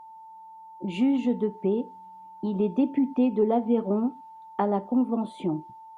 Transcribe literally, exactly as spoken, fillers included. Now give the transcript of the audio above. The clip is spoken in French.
Juge de paix, il est député de l'Aveyron à la Convention.